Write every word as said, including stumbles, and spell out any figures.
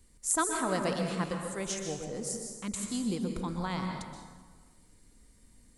Some, however, inhabit fresh waters, and few live upon land.